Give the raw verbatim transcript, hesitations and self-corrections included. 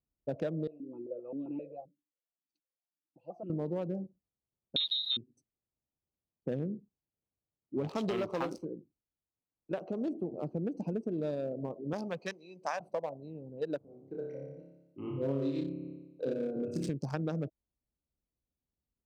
فكمل والّا اللي هو راجع. وحصل الموضوع ده فاهم؟ والحمد لله طيب حل خلاص لأ كمّلته، كمّلت حليت ال م مهما كان إيه أنت عارف طبعًا إيه أنا قايل لك قبل كده اللي إمم. هو إيه، آآ نتيجة الامتحان مهما